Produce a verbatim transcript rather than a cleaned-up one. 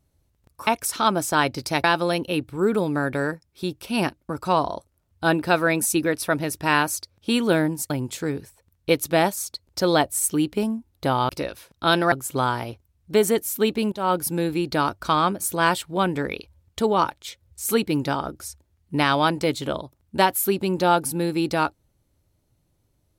Ex-homicide detective traveling a brutal murder he can't recall. Uncovering secrets from his past, he learns the truth. It's best to let sleeping dog undogs lie. Visit sleepingdogsmovie.com slash Wondery to watch Sleeping Dogs, now on digital. That's sleepingdogsmovie dot com.